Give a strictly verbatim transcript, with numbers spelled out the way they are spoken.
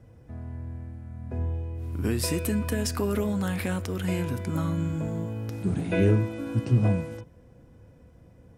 We zitten thuis, corona gaat door heel het land. Door heel het land.